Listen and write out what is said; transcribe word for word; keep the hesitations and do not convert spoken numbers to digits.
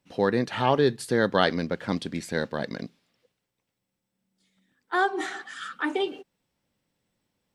important? How did Sarah Brightman become to be Sarah Brightman? Um, I think